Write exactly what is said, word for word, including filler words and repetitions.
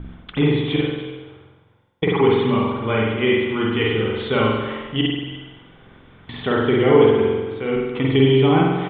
is just liquid smoke. Like, it's ridiculous. So you start to go with it. So it continues on.